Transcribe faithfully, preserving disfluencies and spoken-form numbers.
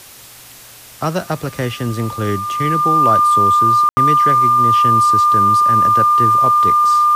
Other applications include tunable light sources, image recognition systems, and adaptive optics.